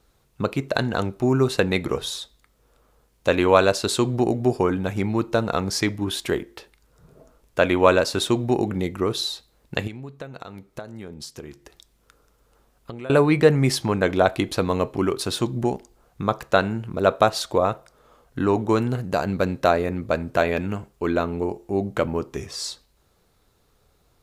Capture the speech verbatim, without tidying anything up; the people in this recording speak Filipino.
Makitaan ang pulo sa Negros. Taliwala sa Sugbo ug Bohol nahimutang ang Cebu Strait. Taliwala sa Sugbo ug Negros nahimutang ang Tanyon Strait. Ang lalawigan mismo naglakip sa mga pulo sa Sugbo, Mactan, Malapascua, Logon, Daan Bantayan, Bantayan, Olango ug Camotes.